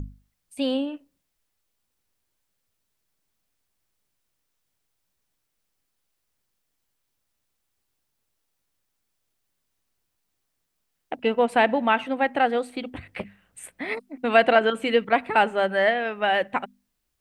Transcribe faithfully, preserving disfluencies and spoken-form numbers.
Sim, é porque que eu saiba, o macho não vai trazer os filhos pra casa. Não vai trazer os filhos pra casa, né? Vai, tá.